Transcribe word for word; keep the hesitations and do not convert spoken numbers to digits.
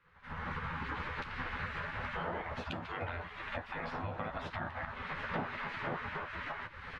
Alright, time to get things a little bit of a start here.